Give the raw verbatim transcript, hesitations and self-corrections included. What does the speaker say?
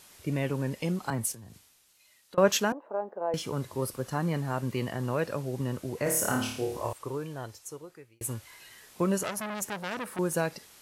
Die Meldungen im Einzelnen. Deutschland, Frankreich und Großbritannien haben den erneut erhobenen U S-Anspruch auf Grönland zurückgewiesen. Bundesaußenminister Wadefuhl sagt,